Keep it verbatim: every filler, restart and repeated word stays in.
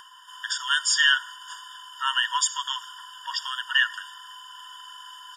Ekscelencije, dame i gospodo, poštovani prijatelji.